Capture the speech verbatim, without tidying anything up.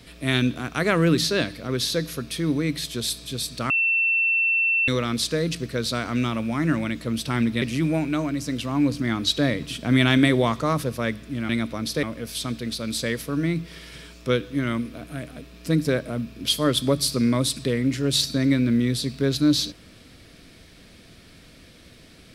And I, I got really sick. I was sick for two weeks, just, just dying. Do it on stage because I, I'm not a whiner when it comes time to get. You won't know anything's wrong with me on stage. I mean, I may walk off if I, you know, getting up on stage if something's unsafe for me. But you know, I, I think that uh, as far as what's the most dangerous thing in the music business.